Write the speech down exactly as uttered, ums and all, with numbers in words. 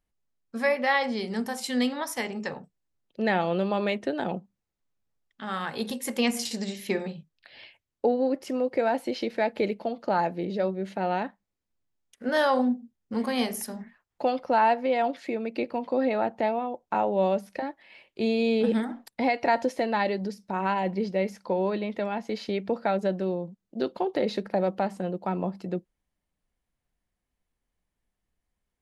Verdade, não tá assistindo nenhuma série, então. Não, no momento não. Ah, e o que que você tem assistido de filme? O último que eu assisti foi aquele Conclave, já ouviu falar? Não, não conheço. Conclave é um filme que concorreu até ao, ao Oscar e Uhum. retrata o cenário dos padres, da escolha, então eu assisti por causa do, do contexto que estava passando com a morte do